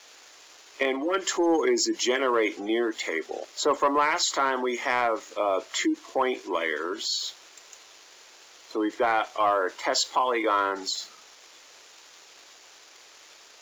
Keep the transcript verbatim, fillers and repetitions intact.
And one tool is the generate near table. So from last time we have uh, two point layers. So we've got our test polygons